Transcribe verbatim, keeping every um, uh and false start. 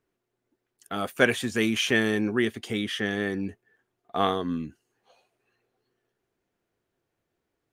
uh, fetishization, reification, um,